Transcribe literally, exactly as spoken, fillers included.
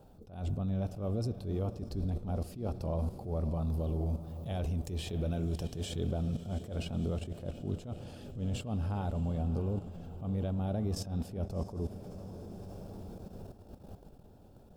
társban, illetve a vezetői attitűdnek már a fiatal korban való elhintésében, elültetésében keresendő a siker kulcsa, ugyanis van három olyan dolog, amire már egészen fiatalkorú